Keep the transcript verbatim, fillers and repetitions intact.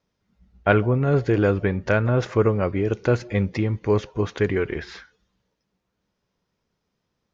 Algunas de las ventanas fueron abiertas en tiempos posteriores.